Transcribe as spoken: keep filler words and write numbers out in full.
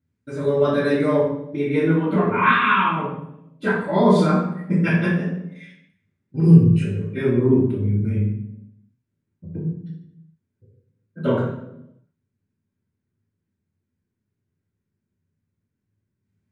De seguro voy a tener yo viviendo en otro lado. Muchas cosas. Cónchale, qué bruto, Dios mío. Me toca.